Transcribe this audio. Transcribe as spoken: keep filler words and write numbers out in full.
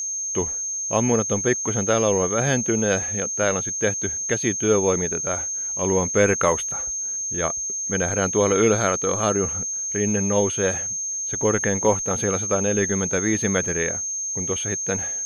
kasvatettu. Ammunat on pikkusen tällä alueella vähentyneet ja täällä on sitten tehty käsityövoimia tätä alueen perkausta. Ja me nähdään tuolla ylhäällä tuo harjun rinne nousee. Se korkein kohta on siellä sata neljäkymmentäviisi metriä. Kun tuossa sitten